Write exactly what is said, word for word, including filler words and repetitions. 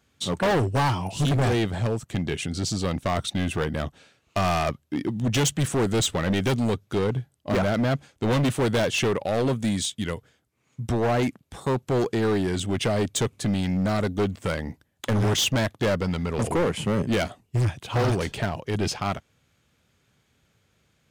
Okay. Oh, wow. Heat wave health conditions. This is on Fox News right now. Uh, just before this one, I mean, it doesn't look good on yeah. that map. The one before that showed all of these, you know, bright purple areas, which I took to mean not a good thing, and we're smack dab in the middle. Of course, right? Yeah, yeah. It's hot. Holy cow! It is hot.